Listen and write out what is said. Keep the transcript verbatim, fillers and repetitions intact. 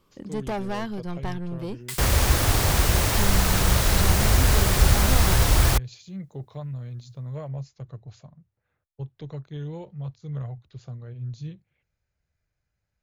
de oui, t'avoir de dans Parlons B. 主人公菅野を演じたのが松たか子さん、夫翔を松村北斗さんが演じ、